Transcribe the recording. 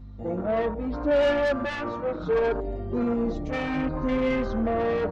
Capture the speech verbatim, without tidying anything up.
Sing of his tenderness was short, his truth is more.